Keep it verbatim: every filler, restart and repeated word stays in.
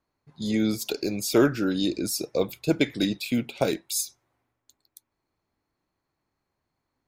used in surgery is of typically two types.